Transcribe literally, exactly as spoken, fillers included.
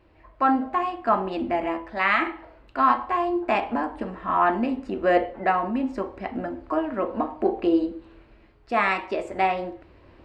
ប៉ុន្តែក៏មានតារាខ្លះក៏តែងតែបើកចំហនៃជីវិតដ៏មានសុភមង្គលរបស់ពួកគេចាជាក់ស្ដែង